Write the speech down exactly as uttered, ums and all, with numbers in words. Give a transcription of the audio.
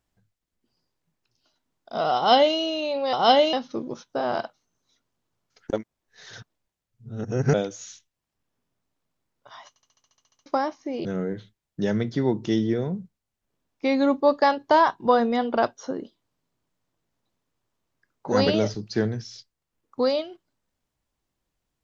Ay, me, ay, me asustas. Vas. Fácil. A ver, ya me equivoqué yo. ¿Qué grupo canta Bohemian Rhapsody? A ver Queen, las opciones. Queen,